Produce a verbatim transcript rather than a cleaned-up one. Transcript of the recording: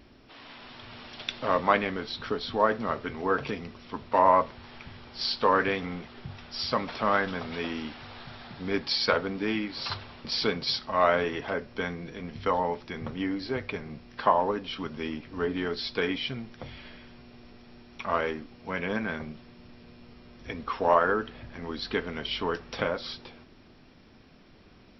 Uh, my name is Chris Wyden. I've been working for Bob starting sometime in the mid seventies, since I had been involved in music in college with the radio station. I went in and inquired and was given a short test.